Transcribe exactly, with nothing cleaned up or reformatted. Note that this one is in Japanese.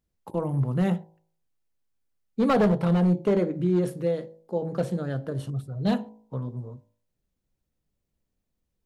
コロンボね。今でもたまにテレビ、ビーエス でこう昔のやったりしますよね。コロンボ。